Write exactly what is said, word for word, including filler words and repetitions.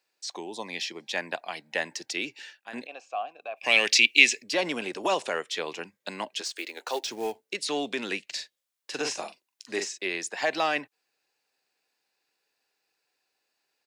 schools on the issue of gender identity, and in a sign that their priority is genuinely the welfare of children and not just feeding a culture war, it's all been leaked to the Sun. This is the headline.